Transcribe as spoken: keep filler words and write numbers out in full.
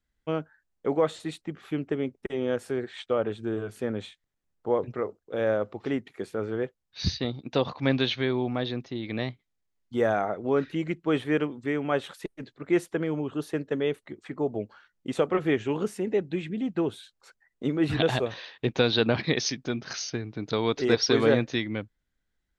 Eu gosto deste tipo de filme também que tem essas histórias de cenas po- pro- eh, apocalípticas, estás a ver? Sim, então recomendas ver o mais antigo, né? Yeah, o antigo e depois ver, ver o mais recente, porque esse também, o recente também fic- ficou bom. E só para ver, o recente é de dois mil e doze. Imagina só. Então já não é assim tanto recente, então o outro É, deve ser pois bem é. antigo mesmo.